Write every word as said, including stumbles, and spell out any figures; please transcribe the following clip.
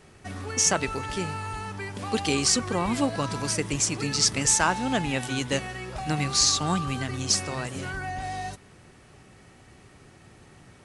Sabe por quê? Porque isso prova o quanto você tem sido indispensável na minha vida, no meu sonho e na minha história.